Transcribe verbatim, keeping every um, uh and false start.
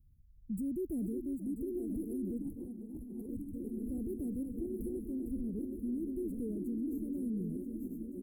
যদি তাদের ইতিমধ্যে এই তবে তাদের পুঙ্খানুপুঙ্খভাবে নির্দেশ দেওয়ার জন্য সময় নেই।